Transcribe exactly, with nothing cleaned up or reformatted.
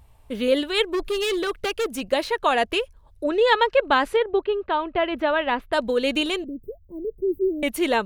রেলওয়ের বুকিংয়ের লোকটাকে জিজ্ঞাসা করাতে উনি আমাকে বাসের বুকিং কাউন্টারে যাওয়ার রাস্তা বলে দিলেন দেখে আমি খুশি হয়েছিলাম।